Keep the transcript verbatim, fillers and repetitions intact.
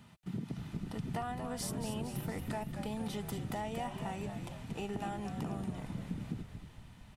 The town was named for Captain Jedediah Hyde, a landowner.